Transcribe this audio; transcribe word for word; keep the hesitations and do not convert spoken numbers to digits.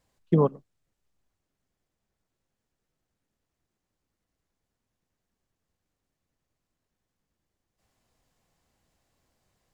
কি বলো?